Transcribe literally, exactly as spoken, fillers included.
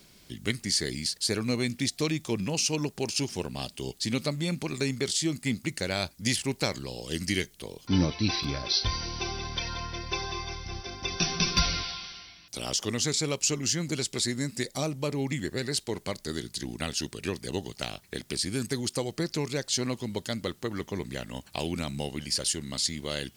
El veintiséis será un evento histórico no solo por su formato, sino también por la inversión que implicará disfrutarlo en directo. Noticias. Tras conocerse la absolución del expresidente Álvaro Uribe Vélez por parte del Tribunal Superior de Bogotá, el presidente Gustavo Petro reaccionó convocando al pueblo colombiano a una movilización masiva el